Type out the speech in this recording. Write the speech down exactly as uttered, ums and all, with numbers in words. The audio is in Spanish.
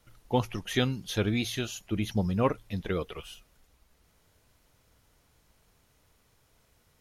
Construcción, servicios, turismo menor, entre otros.